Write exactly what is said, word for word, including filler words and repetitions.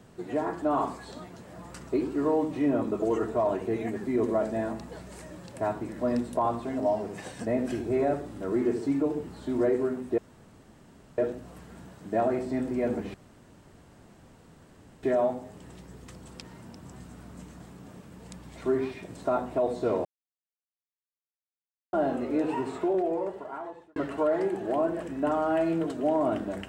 Jack Knox, eight-year-old Jim, the Border Collie, taking the field right now. Kathy Flynn sponsoring, along with Nancy Hebb, Narita Siegel, Sue Rayburn, Deb, Nellie, Cynthia, and Michelle, Trish, and Scott Kelso. One is the score for Alistair McRae, one nine one.